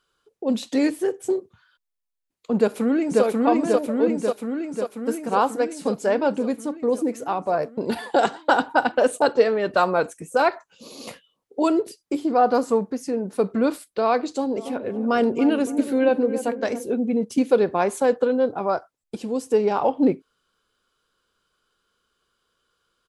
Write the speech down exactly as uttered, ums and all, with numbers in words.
und stillsitzen. Und der Frühling soll kommen, der Frühling, der Frühling, der Frühling, das Gras wächst von selber, du willst doch bloß nichts arbeiten. Das hat er mir damals gesagt. Und ich war da so ein bisschen verblüfft da gestanden. Ich, mein inneres Gefühl hat nur gesagt, da ist irgendwie eine tiefere Weisheit drinnen, aber ich wusste ja auch nichts.